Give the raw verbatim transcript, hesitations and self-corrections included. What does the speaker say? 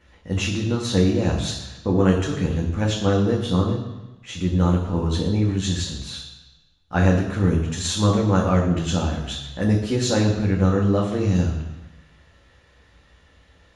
And she did not say yes, but when I took it and pressed my lips on it, she did not oppose any resistance. I had the courage to smother my ardent desires, and the kiss I imprinted on her lovely hand